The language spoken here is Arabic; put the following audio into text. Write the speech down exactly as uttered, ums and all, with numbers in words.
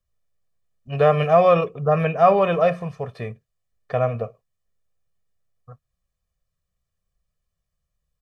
ده من اول ده من اول الايفون اربعتاشر الكلام ده.